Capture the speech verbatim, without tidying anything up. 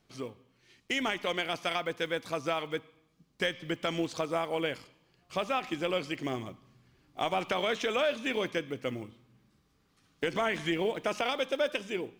זו. אם היית אומר עשרה בטבת חזר וט' בתמוז חזר, הולך. חזר כי זה לא החזיק מעמד. אבל אתה רואה שלא החזירו את ט' בתמוז. את מה החזירו? את עשרה בטבת החזירו.